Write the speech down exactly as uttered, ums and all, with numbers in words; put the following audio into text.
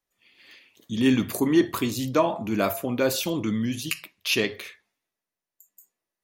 Il est le premier président de la Fondation de musique tchèque.